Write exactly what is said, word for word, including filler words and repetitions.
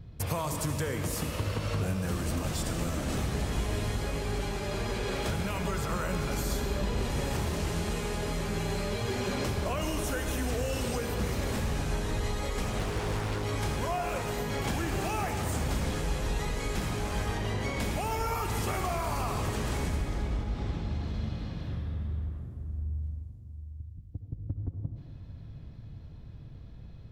Past two days. Then there is much to learn. The numbers are endless. I will take you all with me. Rise! We fight! Hiroshima!